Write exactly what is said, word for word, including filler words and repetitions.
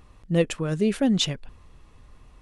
Noteworthy friendship.